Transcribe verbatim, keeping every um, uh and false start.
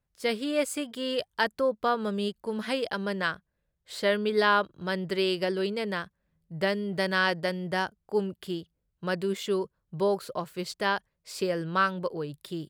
ꯆꯍꯤ ꯑꯁꯤꯒꯤ ꯑꯇꯣꯞꯄ ꯃꯃꯤ ꯀꯨꯝꯍꯩ ꯑꯃꯅ ꯁꯔꯃꯤꯂꯥ ꯃꯟꯗ꯭ꯔꯦꯒ ꯂꯣꯏꯅꯅ ꯙꯟ ꯙꯅꯥ ꯙꯟꯗ ꯀꯨꯝꯈꯤ, ꯃꯗꯨꯁꯨ ꯕꯣꯛꯁ ꯑꯣꯐꯤꯁꯇ ꯁꯦꯜ ꯃꯥꯡꯕ ꯑꯣꯏꯈꯤ꯫